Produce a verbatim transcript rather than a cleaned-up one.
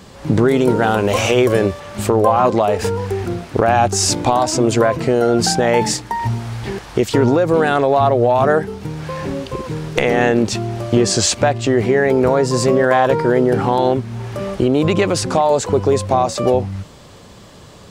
breeding ground and a haven for wildlife. Rats, possums, raccoons, snakes. If you live around a lot of water and you suspect you're hearing noises in your attic or in your home, you need to give us a call as quickly as possible.